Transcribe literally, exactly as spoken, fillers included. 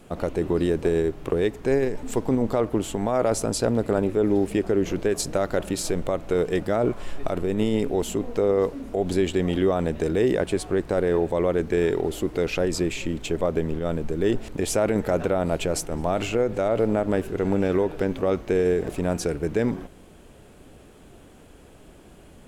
categorie de proiecte. Făcând un calcul sumar, asta înseamnă că la nivelul fiecărui județ, dacă ar fi să se împartă egal, ar veni o sută optzeci de milioane de lei. Acest proiect are o valoare de o sută șaizeci și ceva de milioane de lei, deci s-ar încadra în această marjă, dar n-ar mai rămâne loc pentru alte finanțări. Vedem